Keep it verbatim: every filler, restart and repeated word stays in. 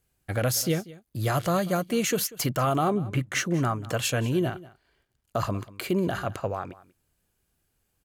नगरस्य यातायातेषु स्थितानां भिक्षूणां दर्शनेन अहं खिन्नः भवामि।